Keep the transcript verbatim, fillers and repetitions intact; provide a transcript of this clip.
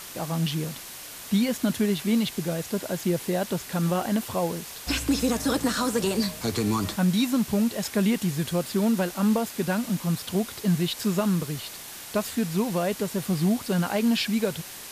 arrangiert. Die ist natürlich wenig begeistert, als sie erfährt, dass Kanwa eine Frau ist. Lasst mich wieder zurück nach Hause gehen. Halt den Mund. An diesem Punkt eskaliert die Situation, weil Ambers Gedankenkonstrukt in sich zusammenbricht. Das führt so weit, dass er versucht, seine eigene Schwiegertochter